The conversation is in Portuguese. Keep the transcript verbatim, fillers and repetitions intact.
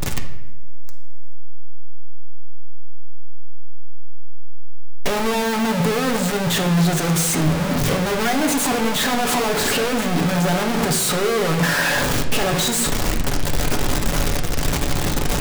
vinte anos de tradição. Ela não é necessariamente que ela vai falar o que quer ouvir, mas ela é uma pessoa que ela te escuta.